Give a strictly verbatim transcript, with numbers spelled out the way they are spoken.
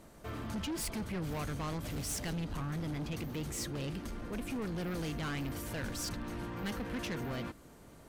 Would you scoop your water bottle through a scummy pond and then take a big swig? What if you were literally dying of thirst? Michael Pritchard would.